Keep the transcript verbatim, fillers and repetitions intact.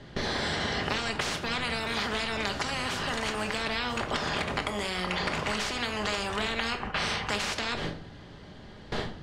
And we spotted them right on the cliff, and then we got out, and then we seen them, they ran up, they stopped.